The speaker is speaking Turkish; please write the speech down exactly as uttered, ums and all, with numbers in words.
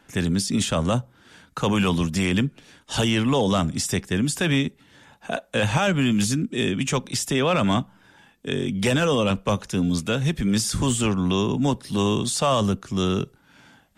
isteklerimiz inşallah kabul olur diyelim. Hayırlı olan isteklerimiz, tabii her birimizin birçok isteği var ama genel olarak baktığımızda hepimiz huzurlu, mutlu, sağlıklı,